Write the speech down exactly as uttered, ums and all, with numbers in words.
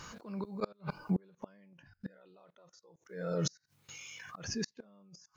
On Google we'll find there are a lot of softwares or systems